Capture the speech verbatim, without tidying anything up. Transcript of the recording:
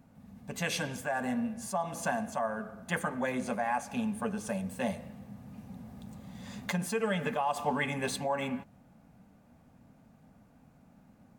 petitions that in some sense are different ways of asking for the same thing. Considering the gospel reading this morning,